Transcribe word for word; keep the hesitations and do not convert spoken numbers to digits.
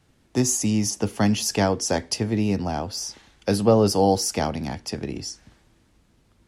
This seized the French scouts' activity in Laos, as well as all scouting activities.